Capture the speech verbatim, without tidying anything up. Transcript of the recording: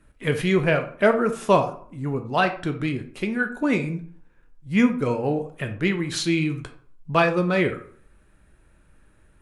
If you have ever thought you would like to be a king or queen, you go and be received by the mayor.